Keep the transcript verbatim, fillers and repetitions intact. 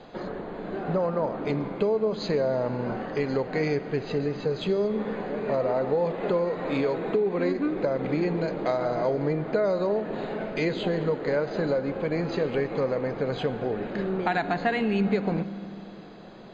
No, no, en todo, sea en lo que es especialización, para agosto y octubre uh-huh. también ha aumentado. Eso es lo que hace la diferencia al resto de la administración pública. Para pasar en limpio con